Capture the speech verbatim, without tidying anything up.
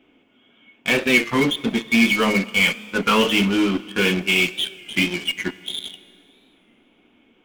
As they approached the besieged Roman camp, the Belgae moved to engage Caesar's troops.